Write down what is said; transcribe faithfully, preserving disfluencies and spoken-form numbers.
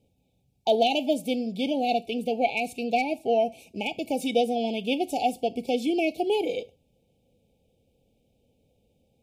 A lot of us didn't get a lot of things that we're asking God for, not because he doesn't want to give it to us, but because you're not committed.